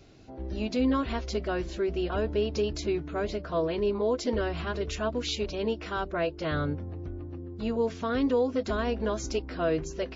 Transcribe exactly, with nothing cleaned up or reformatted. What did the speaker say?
You do not have to go through the O B D two protocol anymore to know how to troubleshoot any car breakdown. You will find all the diagnostic codes that